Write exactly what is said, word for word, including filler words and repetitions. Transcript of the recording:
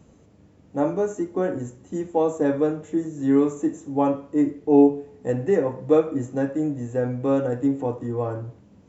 number sequence is T four seven three zero six one eight O and date of birth is nineteen December nineteen forty one